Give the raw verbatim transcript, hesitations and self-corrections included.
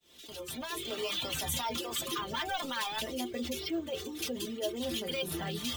Los más violentos asaltos a mano armada, la percepción de inseguridad de los treinta y